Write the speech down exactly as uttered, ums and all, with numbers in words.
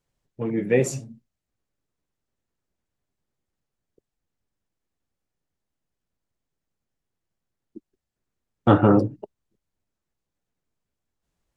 Convivência. Aham.